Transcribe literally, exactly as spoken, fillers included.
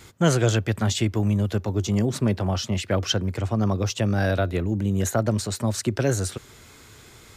Na zegarze piętnaście i pół minuty po godzinie ósmej. Tomasz Nieśmiał przed mikrofonem, a gościem Radia Lublin jest Adam Sosnowski, prezes